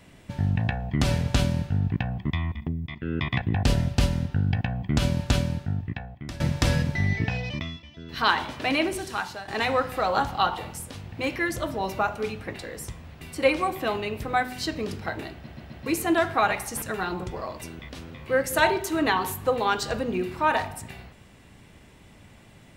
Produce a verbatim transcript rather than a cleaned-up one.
Hi, my name is Natasha and I work for Aleph Objects, makers of Lulzbot three D printers. Today we're filming from our shipping department. We send our products to around the world. We're excited to announce the launch of a new product.